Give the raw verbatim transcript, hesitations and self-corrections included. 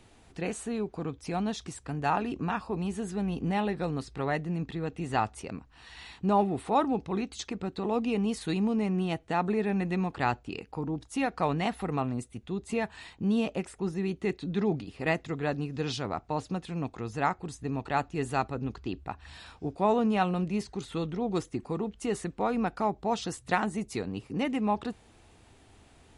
Tresaju korupcionaški skandali mahom izazvani nelegalno sprovedenim privatizacijama. Na ovu formu političke patologije nisu imune ni etablirane demokratije. Korupcija kao neformalna institucija nije ekskluzivitet drugih retrogradnih država, posmatrano kroz rakurs demokratije zapadnog tipa. U kolonijalnom diskursu o drugosti korupcija se poima kao pošast tranzicionih, nedemokratskih